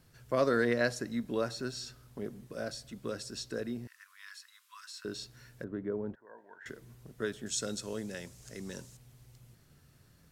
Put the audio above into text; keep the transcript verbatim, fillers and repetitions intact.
Father, I ask that you bless us. We ask that you bless this study, and we ask that you bless us as we go into our worship. We praise in your Son's holy name. Amen.